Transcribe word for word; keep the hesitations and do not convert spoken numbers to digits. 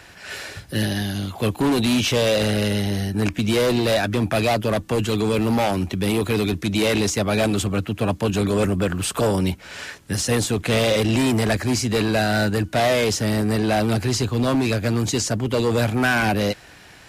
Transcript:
Eh, qualcuno dice eh, nel P D L abbiamo pagato l'appoggio al governo Monti. Beh, io credo che il P D L stia pagando soprattutto l'appoggio al governo Berlusconi, nel senso che è lì nella crisi del, del paese, nella una crisi economica che non si è saputa governare.